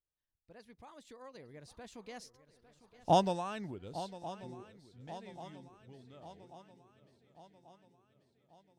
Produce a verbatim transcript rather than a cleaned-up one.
But as we promised you earlier, we got a special guest on the line with us. On the line with us. On the line with us. Many of you will know.